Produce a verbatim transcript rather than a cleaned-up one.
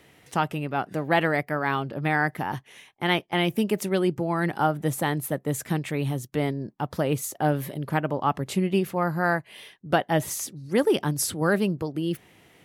talking about the rhetoric around America. And I and I think it's really born of the sense that this country has been a place of incredible opportunity for her, but a really unswerving belief